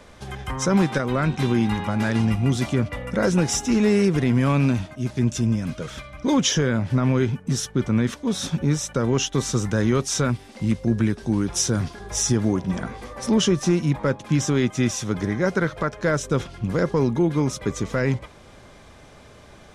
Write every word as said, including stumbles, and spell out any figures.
Самый талантливый и небанальный музыки разных стилей, времен и континентов. Лучшее, на мой испытанный вкус, из того, что создается и публикуется сегодня. Слушайте и подписывайтесь в агрегаторах подкастов в Apple, Google, Spotify.